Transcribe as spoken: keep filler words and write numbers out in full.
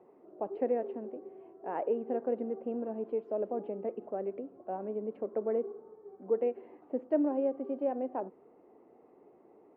पछरे अछंती एही थरकर जेमि थीम रही it's all about gender equality आमे जेमि छोट बळे गोटे सिस्टम रही आसी जे आमे